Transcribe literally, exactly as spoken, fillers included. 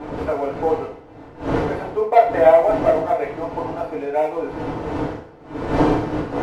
se salvó el polvo. Representó un parteaguas para una región con un acelerado desarrollo.